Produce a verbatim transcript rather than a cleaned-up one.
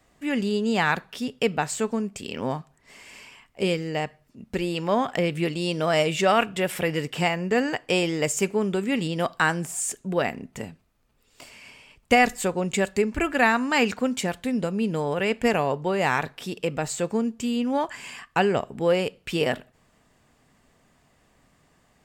violini, archi e basso continuo. Il primo il violino è Georg Friedrich Händel e il secondo violino Hans Buente. Terzo concerto in programma è il concerto in do minore per oboe, archi e basso continuo, all'oboe Pierre